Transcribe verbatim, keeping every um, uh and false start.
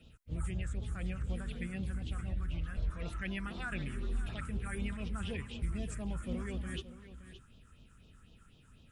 Ludzie nie są w stanie odkładać pieniędzy na czarną godzinę. Polska nie ma armii. W takim kraju nie można żyć. I więc nam oferują to jeszcze